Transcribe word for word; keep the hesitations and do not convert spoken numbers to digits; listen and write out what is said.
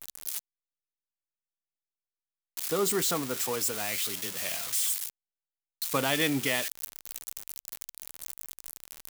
Those were some of the toys that I actually did have. But I didn't get